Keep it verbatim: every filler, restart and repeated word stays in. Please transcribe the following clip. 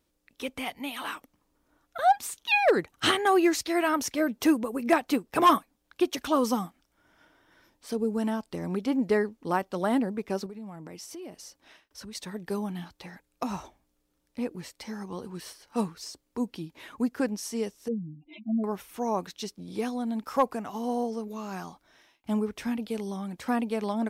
Get that nail out. I'm scared. I know you're scared. I'm scared too, but we got to. Come on, get your clothes on. So we went out there, and we didn't dare light the lantern because we didn't want anybody to see us. So we started going out there. Oh, it was terrible. It was so spooky. We couldn't see a thing. And there were frogs just yelling and croaking all the while. And we were trying to get along and trying to get along. And